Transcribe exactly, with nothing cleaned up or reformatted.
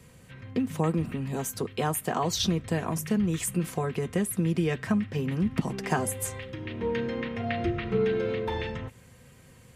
Im Folgenden hörst du erste Ausschnitte aus der nächsten Folge des Media Campaigning Podcasts.